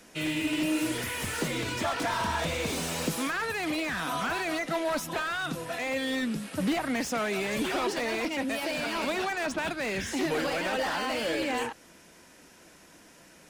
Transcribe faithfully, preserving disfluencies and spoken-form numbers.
Madre mía, madre mía, ¿cómo está el viernes hoy en COPE? Muy buenas tardes. Muy buenas tardes.